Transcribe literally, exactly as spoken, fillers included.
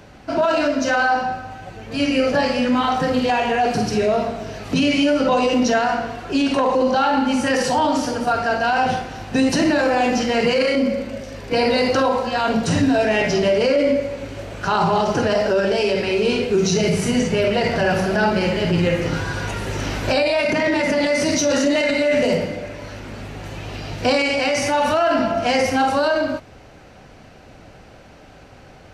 Boyunca bir yılda yirmi altı milyar lira tutuyor. Bir yıl boyunca ilkokuldan lise son sınıfa kadar bütün öğrencilerin, devlette okuyan tüm öğrencilerin kahvaltı ve öğle yemeği ücretsiz devlet tarafından verilebilirdi. E Y T meselesi çözülebilirdi. E, esnafın, esnafın